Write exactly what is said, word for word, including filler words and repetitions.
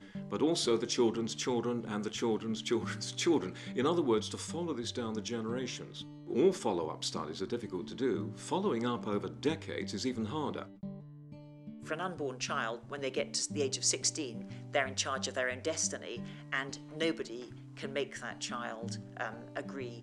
but also the children's children and the children's children's children. In other words, to follow this down the generations. All follow-up studies are difficult to do. Following up over decades is even harder. For an unborn child, when they get to the age of sixteen, they're in charge of their own destiny, and nobody can make that child um, agree